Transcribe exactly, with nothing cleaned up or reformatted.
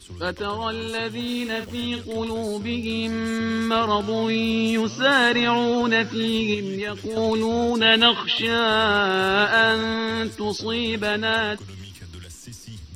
فترى الذين في قلوبهم مرض يسارعون فيهم يقولون نخشى أن تصيبنا